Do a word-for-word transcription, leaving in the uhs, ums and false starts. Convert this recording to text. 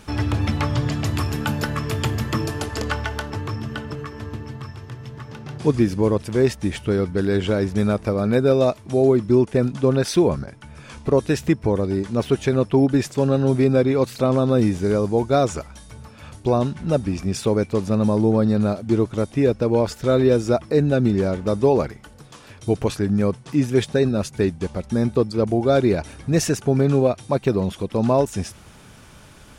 Од изборот вести што ја одбележа изминатава недела во овој билтен донесуваме. Протести поради насоченото убиство на новинари од страна на Израел во Газа. План на бизнис советот за намалување на бирократијата во Австралија за една милиарда долари. Во последниот извештај на Стейт Департментот за Бугарија не се споменува македонското малцинство.